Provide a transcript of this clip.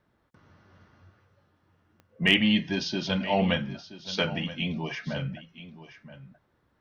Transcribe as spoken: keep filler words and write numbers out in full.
"Maybe this is an omen," said the Englishman.